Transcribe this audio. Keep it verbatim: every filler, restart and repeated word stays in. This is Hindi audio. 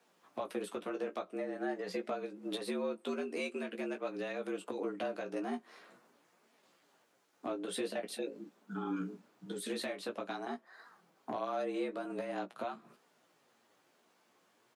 और फिर उसको थोड़ी देर पकने देना है। जैसे पक जैसे वो तुरंत एक मिनट के अंदर पक जाएगा फिर उसको उल्टा कर देना है और दूसरी साइड से दूसरी साइड से पकाना है। और ये बन गया आपका